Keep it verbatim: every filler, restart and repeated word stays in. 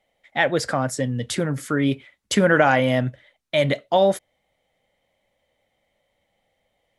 at Wisconsin, the two hundred free, two hundred I M, and all